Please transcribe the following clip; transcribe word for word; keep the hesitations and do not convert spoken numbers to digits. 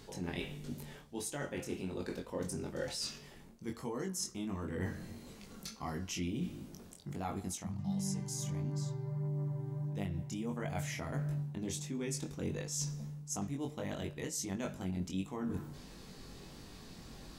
Tonight, we'll start by taking a look at the chords in the verse. The chords, in order, are G, and for that we can strum all six strings, then D over F sharp, and there's two ways to play this. Some people play it like this, you end up playing a D chord with